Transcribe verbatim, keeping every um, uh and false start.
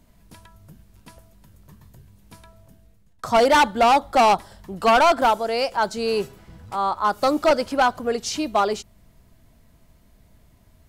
Khaira block गड़ ग्राम आज आतंक देखा मिली।